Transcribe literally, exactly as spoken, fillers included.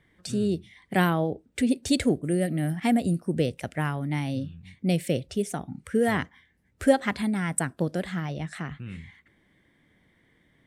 ที่เราที่ถูกเลือกเนอะให้มาอินคูเบตกับเราในในเฟสที่สองเพื่อเพื่อพัฒนาจากโปรโตไทป์อะค่ะ